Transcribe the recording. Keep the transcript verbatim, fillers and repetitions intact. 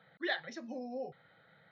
กูอยากได้ชมพู